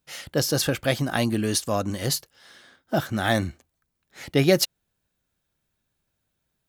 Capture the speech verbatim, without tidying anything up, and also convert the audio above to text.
dass das Versprechen eingelöst worden ist? Ach nein. Der jetzt